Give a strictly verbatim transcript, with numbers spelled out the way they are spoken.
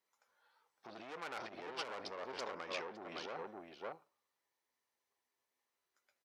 Podríem anar a Figueres abans de la festa major, Lluïsa?